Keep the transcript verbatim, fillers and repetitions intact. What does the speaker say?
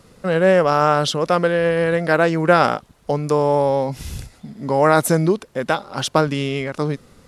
Ere, ba, Sorotamelen garaiura ondo gogoratzen dut, eta aspaldi gertatu